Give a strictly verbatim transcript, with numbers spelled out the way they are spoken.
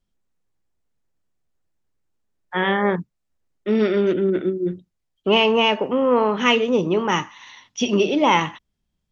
À, ừ, ừ, ừ, ừ. Nghe nghe cũng hay đấy nhỉ, nhưng mà chị nghĩ là